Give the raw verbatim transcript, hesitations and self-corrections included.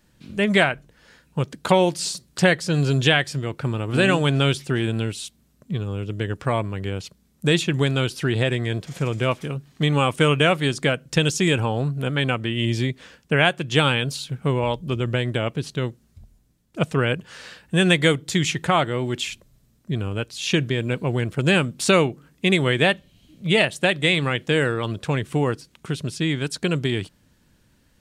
they've got what the Colts, Texans, and Jacksonville coming up. If they don't win those three, then there's you know there's a bigger problem, I guess. They should win those three heading into Philadelphia. Meanwhile, Philadelphia's got Tennessee at home. That may not be easy. They're at the Giants, who although they're banged up, it's still a threat. And then they go to Chicago, which you know that should be a, a win for them. So anyway, that yes, that game right there on the twenty-fourth, Christmas Eve, that's going to be a